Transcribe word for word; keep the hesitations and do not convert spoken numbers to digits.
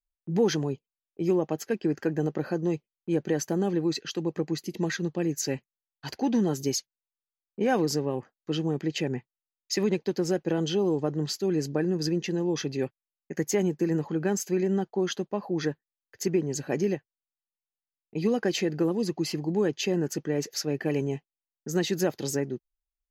Боже мой! Юла подскакивает, когда на проходной я приостанавливаюсь, чтобы пропустить машину полиции. Откуда у нас здесь? Я вызывал, пожимаю плечами. Сегодня кто-то запер Анжелу в одном стойле с больной взвинченной лошадью. Это тянет или на хулиганство, или на кое-что похуже. К тебе не заходили? Юла качает головой, закусив губу и отчаянно цепляясь в свои колени. Значит, завтра зайдут.